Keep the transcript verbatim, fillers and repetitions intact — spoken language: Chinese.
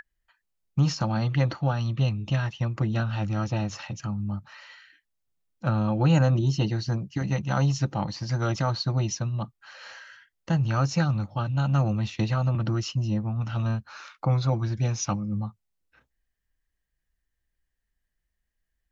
你扫完一遍吐完一遍，你第二天不一样还得要再彩妆吗？呃，我也能理解，就是就要要一直保持这个教室卫生嘛。但你要这样的话，那那我们学校那么多清洁工，他们工作不是变少了吗？